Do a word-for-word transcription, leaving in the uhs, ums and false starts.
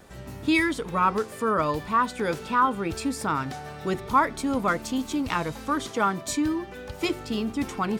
Here's Robert Furrow, pastor of Calvary Tucson, with part two of our teaching out of First John two, fifteen through twenty-four.